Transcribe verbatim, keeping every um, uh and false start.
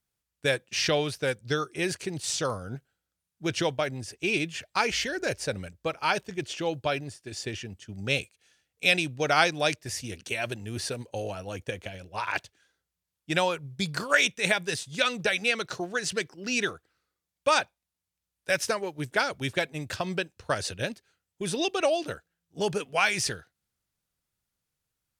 that shows that there is concern with Joe Biden's age, I share that sentiment, but I think it's Joe Biden's decision to make. Annie, would I like to see a Gavin Newsom? Oh, I like that guy a lot. You know, it'd be great to have this young, dynamic, charismatic leader, but that's not what we've got. We've got an incumbent president who's a little bit older, a little bit wiser.